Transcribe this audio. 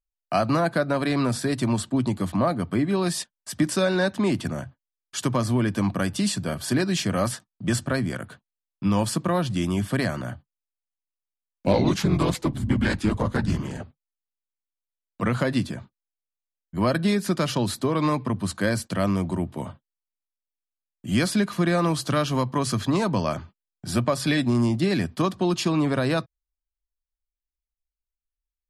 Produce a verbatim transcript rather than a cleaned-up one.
Однако одновременно с этим у спутников мага появилась специальная отметина, что позволит им пройти сюда в следующий раз без проверок, но в сопровождении Фариана. Получен доступ в библиотеку Академии. Проходите. Гвардеец отошел в сторону, пропуская странную группу. Если к Фариану у стражи вопросов не было, за последние недели тот получил невероятно